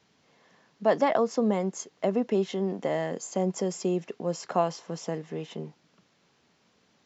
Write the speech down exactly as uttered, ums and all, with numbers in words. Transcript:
but that also meant every patient the centre saved was cause for celebration